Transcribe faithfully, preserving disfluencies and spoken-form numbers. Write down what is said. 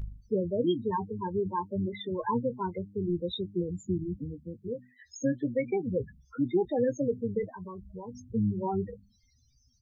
We are very glad to have you back on the show as a part of the Leadership Lens series initiative. So to begin with, could you tell us a little bit about what's involved